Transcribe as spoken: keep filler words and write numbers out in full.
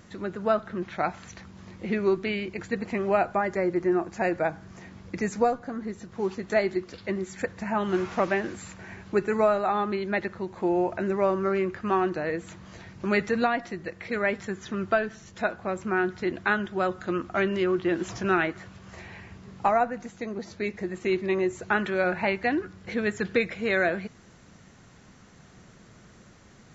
with the Wellcome Trust, who will be exhibiting work by David in October. It is Wellcome who supported David in his trip to Helmand Province with the Royal Army Medical Corps and the Royal Marine Commandos, and we're delighted that curators from both Turquoise Mountain and Wellcome are in the audience tonight. Our other distinguished speaker this evening is Andrew O'Hagan, who is a big hero.